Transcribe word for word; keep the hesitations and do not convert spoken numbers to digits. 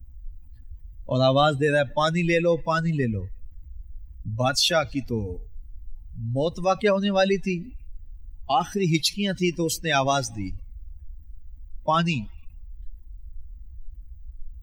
और आवाज दे रहा है पानी ले लो, पानी ले लो। बादशाह की तो मौत वाक़या होने वाली थी, आखिरी हिचकियां थी, तो उसने आवाज दी पानी।